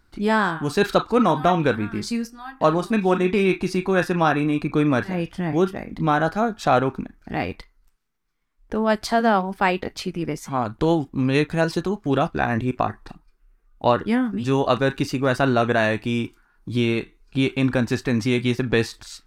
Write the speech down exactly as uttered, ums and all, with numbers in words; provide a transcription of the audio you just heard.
yeah. वो सिर्फ सबको नॉक डाउन कर रही थी और उसने बोली थी किसी को ऐसे मारी नहीं कि कोई मर जाए, right, right, वो right. मारा था शाहरुख ने, राइट right. तो अच्छा था, वो फाइट अच्छी थी वैसे। हाँ, तो मेरे ख्याल से तो पूरा प्लान्ड ही पार्ट था। और yeah, जो अगर किसी को ऐसा लग रहा है कि ये ये इनकंसिस्टेंसी है कि इसे बेस्ट